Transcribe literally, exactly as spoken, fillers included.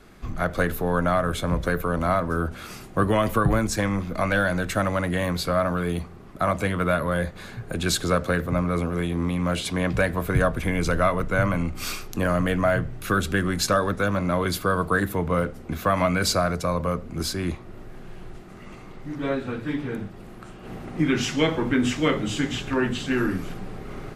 I played for or not, or someone played for or not, we're we're going for a win. Same on their end, they're trying to win a game. So I don't really, I don't think of it that way. Just because I played for them doesn't really mean much to me. I'm thankful for the opportunities I got with them, and you know, I made my first big league start with them, and always forever grateful. But if I'm on this side, it's all about the sea. You guys, I think, had either swept or been swept in six straight series.